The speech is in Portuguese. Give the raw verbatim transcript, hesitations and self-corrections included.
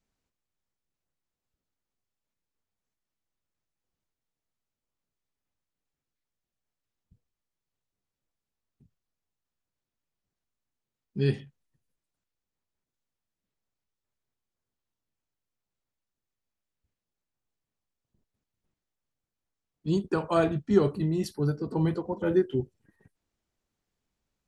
Ih, então, olha, e pior que minha esposa é totalmente ao contrário de tu.